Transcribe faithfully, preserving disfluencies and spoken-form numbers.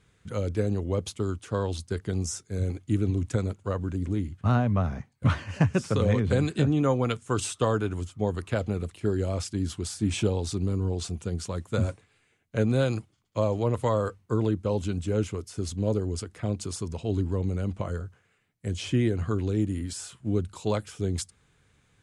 uh, Daniel Webster, Charles Dickens, and even Lieutenant Robert E. Lee. My, my. That's so, amazing. And, and, you know, when it first started, it was more of a cabinet of curiosities with seashells and minerals and things like that. And then uh, one of our early Belgian Jesuits, his mother was a countess of the Holy Roman Empire, and she and her ladies would collect things.